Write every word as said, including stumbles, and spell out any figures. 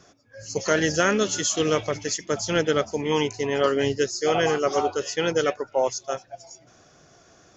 focalizzandoci sulla partecipazione della community nell'organizzazione e nella valutazione della proposta.